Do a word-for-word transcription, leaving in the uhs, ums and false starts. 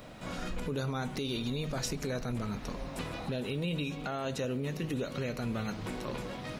udah mati kayak gini pasti kelihatan banget tuh. Dan ini di uh, jarumnya tuh juga kelihatan banget tuh.